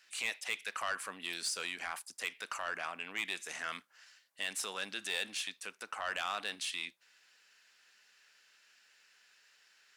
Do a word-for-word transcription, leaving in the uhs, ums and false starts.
can't take the card from you, so you have to take the card out and read it to him. And so Linda did, and she took the card out and she